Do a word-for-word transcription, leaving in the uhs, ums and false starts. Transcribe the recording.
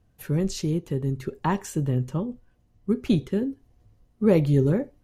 differentiated into accidental, repeated, regular,